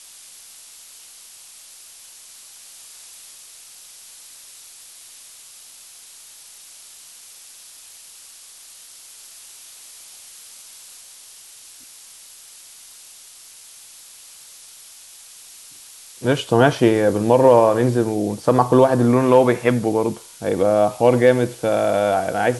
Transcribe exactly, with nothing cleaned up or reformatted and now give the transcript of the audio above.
قشطة ماشي، بالمرة ننزل ونسمع كل واحد اللون اللي هو بيحبه برضه، هيبقى حوار جامد، فأنا عايز